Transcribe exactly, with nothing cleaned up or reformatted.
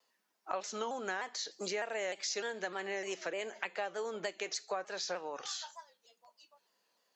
Els nounats ja reaccionen de manera diferent a cada un d'aquests quatre sabors.